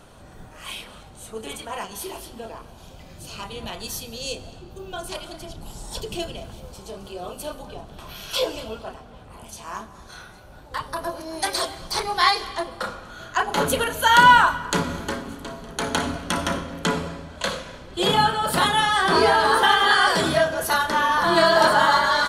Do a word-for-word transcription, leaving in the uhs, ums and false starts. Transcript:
아유, 소들지 말하기 싫었습니다. 삼 일만 있으면 훈망살이 혼자서 고득해 그래. 주정기영, 전부경 하영경 올 거다. 알았어? 아, 아, 아, 나 다, 다녀 말. 아, 뭐 같이 그랬어. 이어도 사나, 이어도 사나, 이어도 사나, 이어도 사나.